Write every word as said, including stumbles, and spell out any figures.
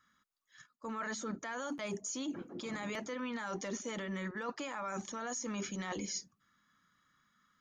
Como resultado, Daichi, quien había terminado tercero en el bloque, avanzó a las semifinales.